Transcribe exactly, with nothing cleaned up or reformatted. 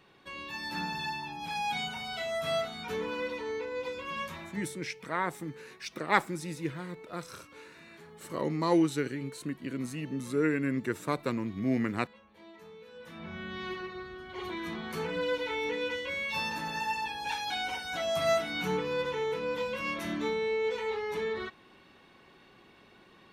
Füßen strafen, strafen Sie sie hart, ach, Frau Mauserings mit ihren sieben Söhnen, Gevattern und Muhmen hat